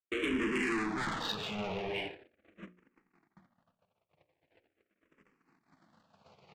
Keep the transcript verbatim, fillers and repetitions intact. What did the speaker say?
individual purposes, you know what I mean?